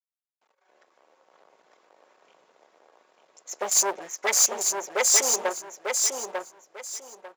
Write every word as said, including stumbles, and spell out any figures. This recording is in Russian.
Спасибо, спасибо, спасибо, спасибо, спасибо.